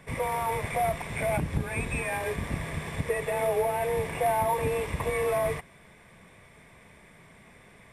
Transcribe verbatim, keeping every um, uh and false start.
one Charlie Kilo.